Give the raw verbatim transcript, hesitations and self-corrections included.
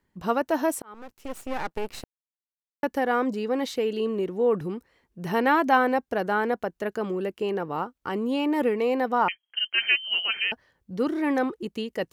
भवतः सामर्थ्यस्य अपेक्षया उन्नततरां जीवनशैलीं निर्वोढुं धनादानप्रदानपत्रकमूलकेन वा अन्येन ऋणेन वा दुर्ऋणम् इति कथ्यते।